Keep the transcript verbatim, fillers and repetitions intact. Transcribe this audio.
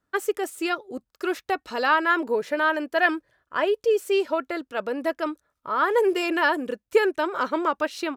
मासिकस्य उत्कृष्टफलानां घोषणानन्तरं I T C hotel प्रबन्धकम् आनन्देन नृत्यन्तम् अहम् अपश्यम्।